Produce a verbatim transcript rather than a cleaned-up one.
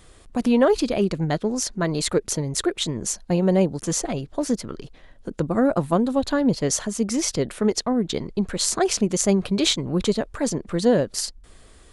By the united aid of medals, manuscripts and inscriptions, I am enabled to say, positively, that the borough of Vondervoort-Hymettus has existed from its origin in precisely the same condition which it at present preserves.